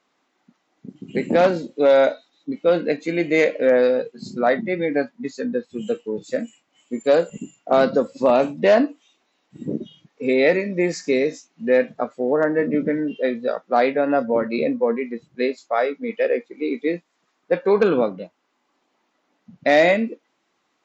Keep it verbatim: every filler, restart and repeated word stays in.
because uh, because actually they uh, slightly mis- misunderstood the question because uh, the work done here in this case that a four hundred newton is applied on a body and body displays five meter, actually it is the total work done. And